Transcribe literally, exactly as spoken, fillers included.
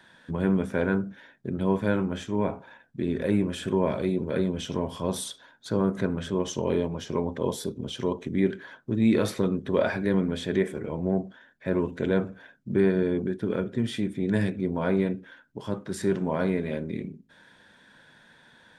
مهم فعلا إن هو فعلا مشروع، بأي مشروع، أي أي مشروع خاص، سواء كان مشروع صغير، مشروع متوسط، مشروع كبير. ودي أصلا بتبقى أحجام المشاريع في العموم. حلو الكلام. ب- بتبقى بتمشي في نهج معين وخط سير معين يعني.